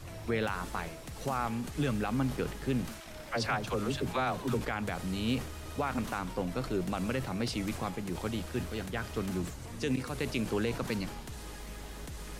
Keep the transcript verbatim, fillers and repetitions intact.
เวลาไปความเหลื่อมล้ำมันเกิดขึ้นประชาชนรู้สึกว่าอุดมการณ์แบบนี้ว่ากันตามตรงก็คือมันไม่ได้ทำให้ชีวิตความเป็นอยู่เขาดีขึ้นเขายังยากจนอยู่ซึ่งนี่ข้อเท็จจริงตัวเลขก็เป็นอย่าง